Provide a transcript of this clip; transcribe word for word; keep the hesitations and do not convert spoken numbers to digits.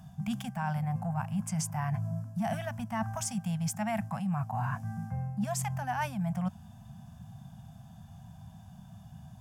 digitaalinen kuva itsestään ja ylläpitää positiivista verkkoimagoa. Jos et ole aiemmin tullut